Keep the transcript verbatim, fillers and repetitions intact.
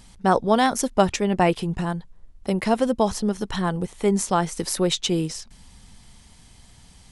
Melt one ounce of butter in a baking pan, then cover the bottom of the pan with thin slices of Swiss cheese.